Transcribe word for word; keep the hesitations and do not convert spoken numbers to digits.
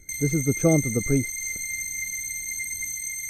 This is the chant of the priests.